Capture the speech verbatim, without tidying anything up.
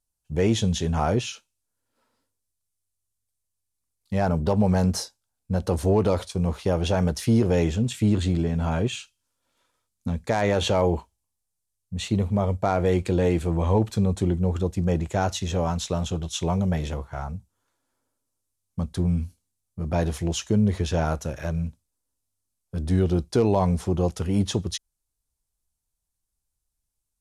wezens in huis. Ja, en op dat moment, net daarvoor dachten we nog, ja, we zijn met vier wezens, vier zielen in huis. Nou, Kaya zou misschien nog maar een paar weken leven. We hoopten natuurlijk nog dat die medicatie zou aanslaan, zodat ze langer mee zou gaan. Maar toen we bij de verloskundige zaten en het duurde te lang voordat er iets op het